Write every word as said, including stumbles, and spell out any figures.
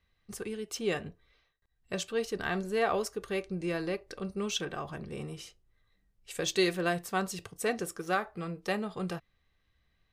zu irritieren. Er spricht in einem sehr ausgeprägten Dialekt und nuschelt auch ein wenig. Ich verstehe vielleicht zwanzig Prozent des Gesagten und dennoch unter